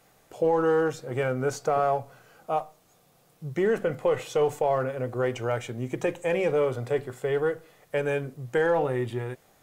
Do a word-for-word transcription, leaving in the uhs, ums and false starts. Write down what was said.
porters, again, this style. Uh, beer's been pushed so far in a, in a great direction. You could take any of those and take your favorite and then barrel age it.